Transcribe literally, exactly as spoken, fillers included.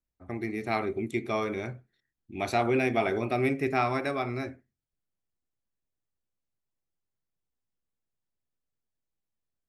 Thông tin thể thao thì cũng chưa coi nữa. Mà sao bữa nay bà lại quan tâm đến thể thao hay đá banh đấy?